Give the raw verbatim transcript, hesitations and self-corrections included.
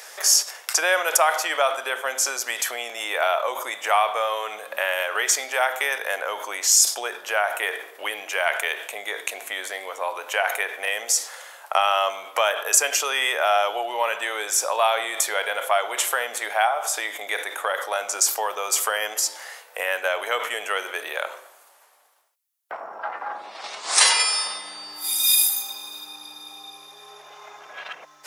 Today I'm going to talk to you about the differences between the uh, Oakley Jawbone uh, racing jacket and Oakley Split Jacket wind jacket. It can get confusing with all the jacket names. Um, but essentially uh, what we want to do is allow you to identify which frames you have so you can get the correct lenses for those frames. And uh, we hope you enjoy the video.